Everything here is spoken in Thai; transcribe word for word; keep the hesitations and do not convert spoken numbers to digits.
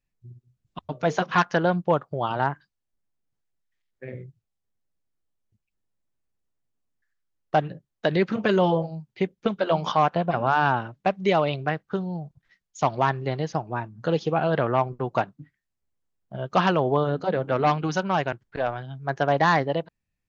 เอาไปสักพักจะเริ่มปวดหัวละเออตอนตอนนี้เพิ่งไปลงที่เพิ่งไปลงคอร์สได้แบบว่าแป๊บเดียวเองไปเพิ่งสองวันเรียนได้สองวันก็เลยคิดว่าเออเดี๋ยวลองดูก่อนเออก็ฮัลโหลเวอร์ก็เดี๋ยวเดี๋ยวลองดูสักหน่อยก่อนเผื่อมันมันจะไปได้จะได้